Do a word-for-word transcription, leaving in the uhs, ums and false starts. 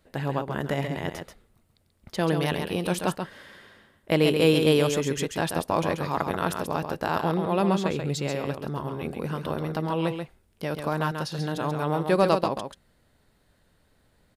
että he ovat näin tehneet. Se oli mielenkiintoista. Eli ei, ei ole siis yksittäistapaus eikä harvinaista, vaan että tämä on olemassa ihmisiä, joille tämä on niin kuin ihan toimintamalli ja jotka ei näe tässä sinänsä ongelmaa, mutta joka tapauksessa